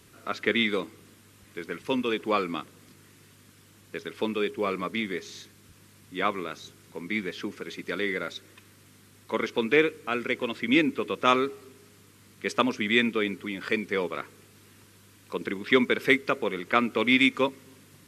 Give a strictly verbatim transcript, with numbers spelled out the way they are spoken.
Has querido, desde el fondo de tu alma, desde el fondo de tu alma vives y hablas, convives, sufres y te alegras, corresponder al reconocimiento total que estamos viviendo en tu ingente obra. Contribución perfecta por el canto lírico,